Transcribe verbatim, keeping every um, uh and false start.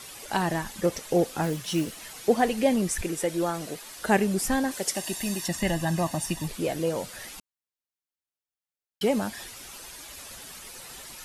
r dot org. Uhali gani msikilizaji wangu? Karibu sana katika kipindi cha Sera za Ndoa kwa siku hii ya leo. Jema